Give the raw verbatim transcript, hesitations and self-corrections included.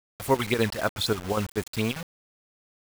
before we get into episode one fifteen.